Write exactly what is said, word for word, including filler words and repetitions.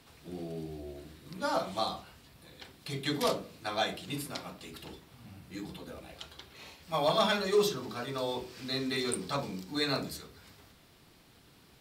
がまあ結局は長生きにつながっていくということではないかと。まあ我が輩の養子の仮の年齢よりも多分上なんですよ。